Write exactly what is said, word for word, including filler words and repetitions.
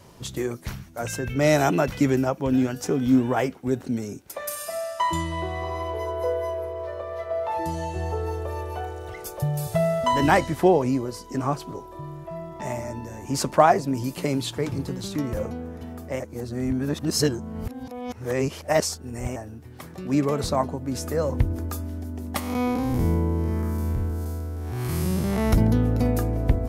Mister Duke, I said, man, I'm not giving up on you until you write with me. The night before, he was in hospital, and uh, he surprised me. He came straight into the studio, and we wrote a song called Be Still.